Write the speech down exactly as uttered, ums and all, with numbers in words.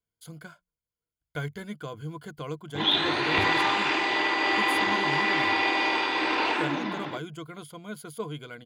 ଶଙ୍କା, ଟାଇଟାନିକ୍ ଅଭିମୁଖେ ତଳକୁ ଯାଇଥିବା ବୁଡ଼ାଜାହାଜଟି ଠିକ୍ ସମୟରେ ମିଳିବ ନାହିଁ, କାରଣ ତା'ର ବାୟୁ ଯୋଗାଣ ସମୟ ଶେଷ ହୋଇଗଲାଣି।